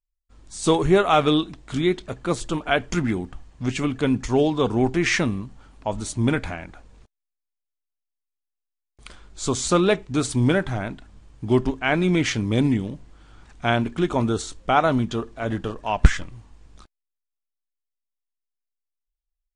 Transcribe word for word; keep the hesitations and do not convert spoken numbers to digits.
So here I will create a custom attribute which will control the rotation of this minute hand. So select this minute hand, go to animation menu and click on this parameter editor option.